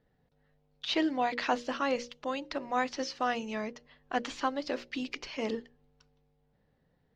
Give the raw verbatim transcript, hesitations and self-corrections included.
Chilmark has the highest point on Martha's Vineyard, at the summit of Peaked Hill.